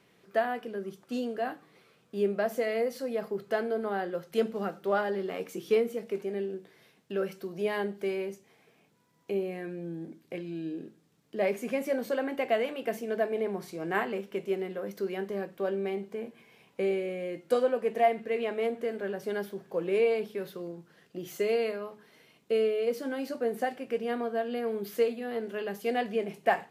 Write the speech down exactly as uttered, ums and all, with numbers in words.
que los distinga, y en base a eso y ajustándonos a los tiempos actuales, las exigencias que tienen los estudiantes, eh, el, las exigencias no solamente académicas, sino también emocionales que tienen los estudiantes actualmente, eh, todo lo que traen previamente en relación a sus colegios, sus liceos, eh, eso nos hizo pensar que queríamos darle un sello en relación al bienestar.